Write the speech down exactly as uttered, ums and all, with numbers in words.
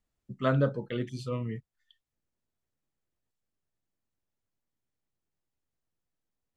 Un plan de apocalipsis zombie.